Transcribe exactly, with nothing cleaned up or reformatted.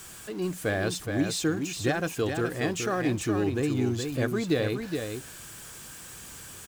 lightning fast research, data filter, and charting tool they use every day